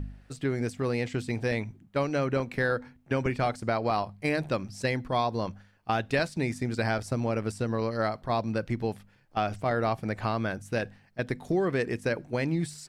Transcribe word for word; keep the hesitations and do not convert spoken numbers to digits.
is doing this really interesting thing. Don't know, don't care. Nobody talks about WoW. Anthem, same problem. Uh, Destiny seems to have somewhat of a similar uh, problem that people uh, fired off in the comments, that at the core of it, it's that when you